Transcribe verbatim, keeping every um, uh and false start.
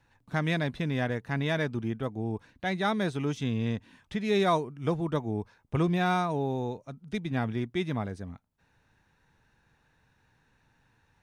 ခံမရနိုင်ဖြစ်နေရတဲ့ခံနေရတဲ့သူတွေအတွက်ကိုတိုင်ကြားမယ်ဆိုလို့ရှိရင်ထိထိရောက်လုပ်ဖို့အတွက်ကိုဘယ်လိုများဟိုအသိပညာလေးပေးကြမှာလဲဆရာမ